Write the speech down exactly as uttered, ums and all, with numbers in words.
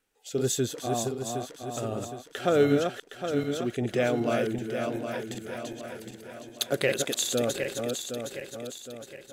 So this is our, this is, this is, this uh, is code, code, so we can download, download, download. Okay, let's get started.